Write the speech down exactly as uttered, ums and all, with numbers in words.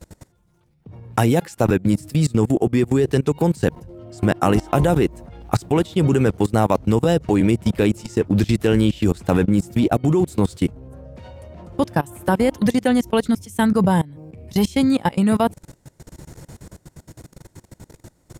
A jak stavebnictví znovu objevuje tento koncept? Jsme Alice a David a společně budeme poznávat nové pojmy týkající se udržitelnějšího stavebnictví a budoucnosti. Podcast Stavět udržitelně společnosti Saint-Gobain. Řešení a inovace